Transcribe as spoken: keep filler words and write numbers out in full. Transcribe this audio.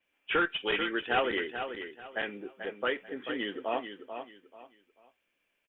Church Lady retaliates, and the fight continues off.